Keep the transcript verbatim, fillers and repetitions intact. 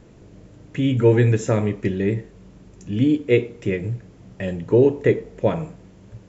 P Govindasamy Pillai Lee Ek Tieng and Goh Teck Phuan